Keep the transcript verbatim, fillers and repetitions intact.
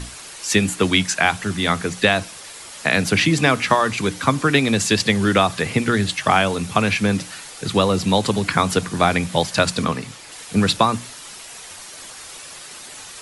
since the weeks after Bianca's death. And so she's now charged with comforting and assisting Rudolph to hinder his trial and punishment, as well as multiple counts of providing false testimony. In response,